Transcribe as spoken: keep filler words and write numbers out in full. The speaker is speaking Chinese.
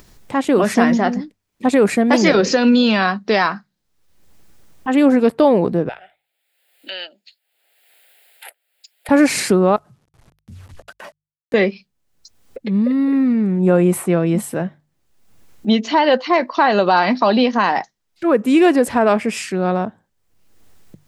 它是有我想一下，它生，它是有生它命的，对吧？是有生命啊，对啊，它是又是个动物，对吧？嗯，它是蛇。对，嗯，有意思，有意思。你猜的太快了吧，你好厉害。是我第一个就猜到是蛇了。